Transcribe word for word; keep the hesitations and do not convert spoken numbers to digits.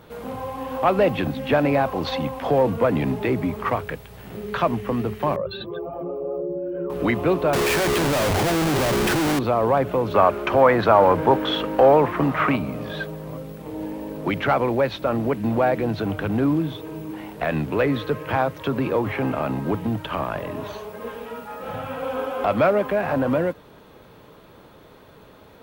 Our legends, Johnny Appleseed, Paul Bunyan, Davy Crockett, come from the forest. We built our churches, our homes, our tools, our rifles, our toys, our books, all from trees. We traveled west on wooden wagons and canoes and blazed a path to the ocean on wooden ties. America and America...